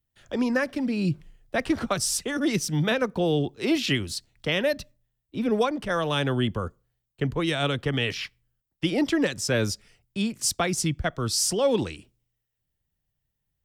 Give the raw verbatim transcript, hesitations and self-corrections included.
I mean, that can be, that can cause serious medical issues, can it? Even one Carolina Reaper can put you out of commish. The internet says, eat spicy peppers slowly.